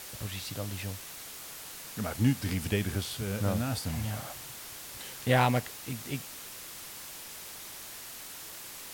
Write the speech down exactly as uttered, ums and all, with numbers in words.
de positie dan Dijon. Ja, maar hij heeft nu drie verdedigers uh, ja. naast hem. Ja, ja maar ik, ik,